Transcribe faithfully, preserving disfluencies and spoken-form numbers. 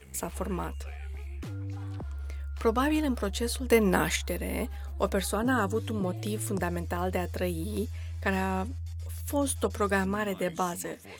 s-a format. Probabil în procesul de naștere, o persoană a avut un motiv fundamental de a trăi, care a fost o programare de bază,